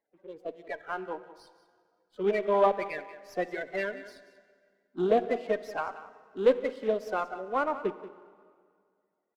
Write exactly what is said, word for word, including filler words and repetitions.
things that you can handle this. So we're going to go up again. Set your hands, lift the hips up, lift the heels up, and one of the